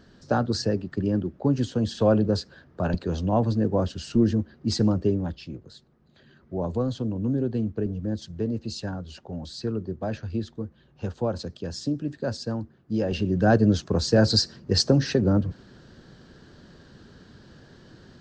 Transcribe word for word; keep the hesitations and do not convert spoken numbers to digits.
O Estado segue criando condições sólidas para que os novos negócios surjam e se mantenham ativos. O avanço no número de empreendimentos beneficiados com o selo de baixo risco reforça que a simplificação e a agilidade nos processos estão chegando